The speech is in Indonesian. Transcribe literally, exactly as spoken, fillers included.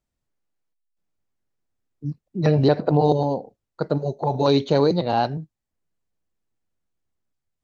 Yang dia ketemu ketemu koboi ceweknya kan.